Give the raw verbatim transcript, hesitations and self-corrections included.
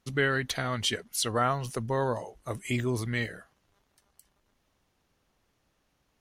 Rosebery Township surrounds the borough of Eagles Mere.